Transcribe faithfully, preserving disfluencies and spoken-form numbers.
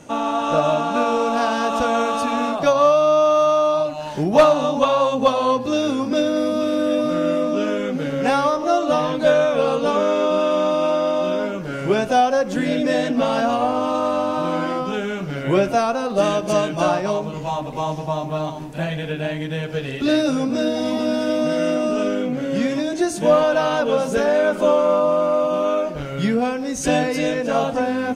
The moon had turned to gold. Whoa, whoa, whoa, blue moon. Now I'm no longer alone. Without a dream in my heart. Without a love of my own. Blue moon. You knew just what I was there for. You heard me saying a prayer.